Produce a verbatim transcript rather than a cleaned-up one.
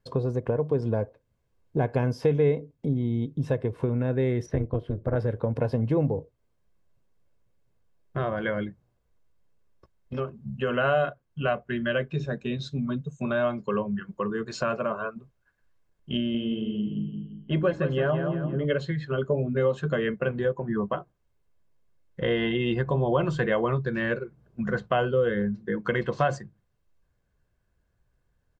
cosas de Claro, pues la, la cancelé y, y saqué fue una de Cencosud para hacer compras en Jumbo. Ah, vale, vale. No, yo la, la primera que saqué en su momento fue una de Bancolombia. Me acuerdo yo que estaba trabajando y, y pues tenía un, un ingreso adicional con un negocio que había emprendido con mi papá. Eh, y dije como, bueno, sería bueno tener un respaldo de, de un crédito fácil.